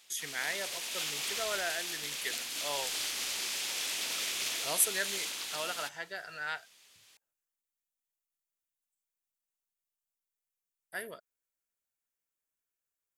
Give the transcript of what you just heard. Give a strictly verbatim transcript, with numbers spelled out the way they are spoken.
مش معايا باكتر من كده ولا اقل من كده. اه انا اصلا يا ابني هقول لك على حاجه. انا ايوه